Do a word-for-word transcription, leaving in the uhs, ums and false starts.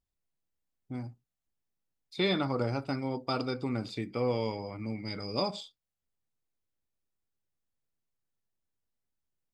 Eh, Sí, en las orejas tengo un par de tunelcitos número dos.